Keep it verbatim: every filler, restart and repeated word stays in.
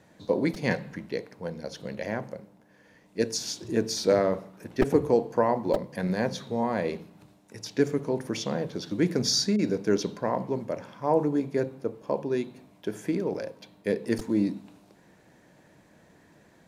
but we can't predict when that's going to happen. It's, it's uh, a difficult problem, and that's why it's difficult for scientists, because we can see that there's a problem, but how do we get the public to feel it? If we,